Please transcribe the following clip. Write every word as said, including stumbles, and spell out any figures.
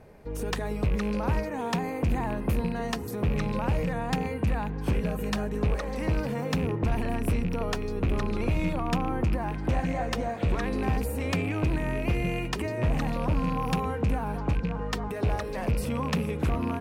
So can you be my rider tonight? To be my rider. She loving all the way you hate you balance it all you do me order. Yeah yeah yeah. When I see you naked, I'm order. Girl I let you become my